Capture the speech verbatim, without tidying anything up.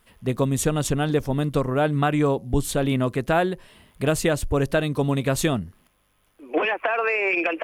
de Comisión Nacional de Fomento Rural, Mario Bussalino. ¿Qué tal? Gracias por estar en comunicación. Buenas tardes, encantado.